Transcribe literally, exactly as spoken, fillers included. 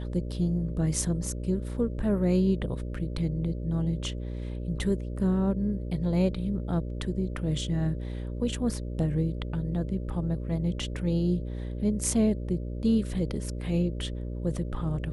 the king by some skillful parade of pretended knowledge into the garden and led him up to the treasure which was buried under the pomegranate tree, and said the thief had escaped with a part of